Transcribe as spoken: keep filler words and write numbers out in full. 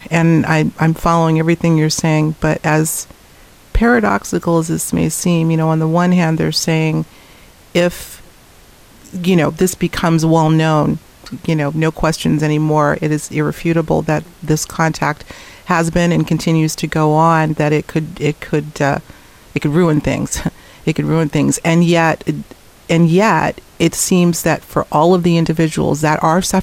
and I, I'm following everything you're saying, but as paradoxical as this may seem, you know, on the one hand, they're saying if, you know, this becomes well known, you know, no questions anymore, it is irrefutable that this contact has been and continues to go on, that it could, it could, uh, it could ruin things. It could ruin things. And yet, and yet, it seems that for all of the individuals that are suffering